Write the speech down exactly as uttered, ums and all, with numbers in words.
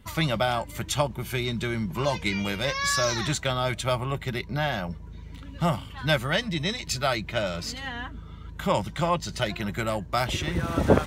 thing about photography and doing vlogging with it, so we're just going over to have a look at it now. Oh, never ending, isn't it, today, Kirst? Yeah. God, the cards are taking a good old bashing.